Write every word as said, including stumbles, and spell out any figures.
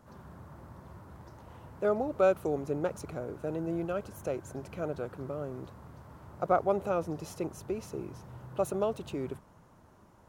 There are more bird forms in Mexico than in the United States and Canada combined. About one thousand distinct species, plus a multitude of